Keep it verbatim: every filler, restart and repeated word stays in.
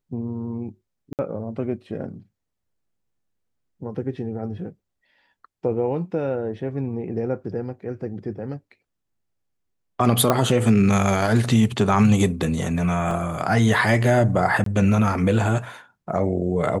مم، لا ما اعتقدش يعني. ما اعتقدش ان في حد شايف. طب هو انت شايف ان العيله بتدعمك، عيلتك بتدعمك؟ انا بصراحة شايف ان عيلتي بتدعمني جدا، يعني انا اي حاجة بحب ان انا اعملها او